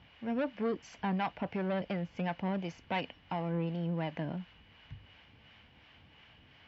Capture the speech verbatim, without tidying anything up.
Rubber boots are not popular in Singapore despite our rainy weather.